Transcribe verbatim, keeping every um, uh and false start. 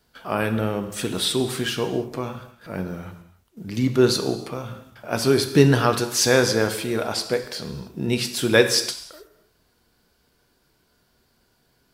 eine philosophische Oper, eine Liebesoper. Also es beinhaltet sehr, sehr viele Aspekte. Nicht zuletzt